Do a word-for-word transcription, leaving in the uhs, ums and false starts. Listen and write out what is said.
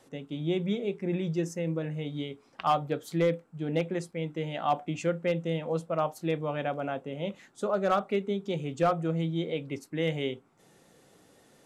कि ये भी एक रिलीजियस सिंबल है। ये आप जब स्लेब जो नेकलेस पहनते हैं, आप टी शर्ट पहनते हैं, उस पर आप स्लेब वगैरह बनाते हैं। सो अगर आप कहते हैं कि हिजाब जो है ये एक डिस्प्ले है,